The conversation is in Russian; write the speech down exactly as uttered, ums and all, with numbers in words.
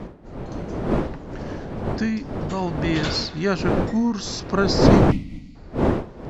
ты балбес я же курс спросил